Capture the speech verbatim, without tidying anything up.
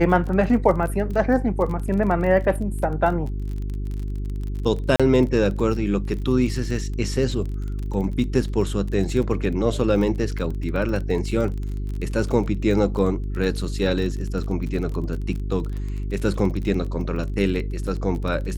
mantener la información, darles la información de manera casi instantánea. Totalmente de acuerdo, y lo que tú dices es, es eso, compites por su atención, porque no solamente es cautivar la atención, estás compitiendo con redes sociales, estás compitiendo contra TikTok, estás compitiendo contra la tele, estás, compa- estás